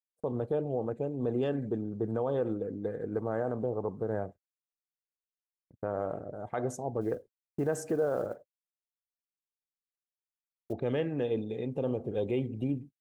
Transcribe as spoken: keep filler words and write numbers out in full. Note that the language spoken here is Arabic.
اصلا مكان هو مكان مليان بال- بالنوايا اللي اللي ما يعلم بها غير ربنا يعني. فحاجه صعبه جدا. في ناس كده. وكمان ال... انت لما تبقى جاي جديد